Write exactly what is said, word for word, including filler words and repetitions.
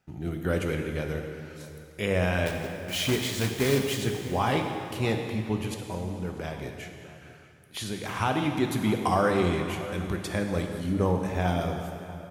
knew we graduated together. And she, she's like, Dave, she's like, why can't people just own their baggage? She's like, how do you get to be our age and pretend like you don't have